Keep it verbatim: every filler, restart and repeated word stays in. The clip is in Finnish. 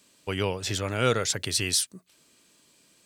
Och jo, siis on Örössäkin siis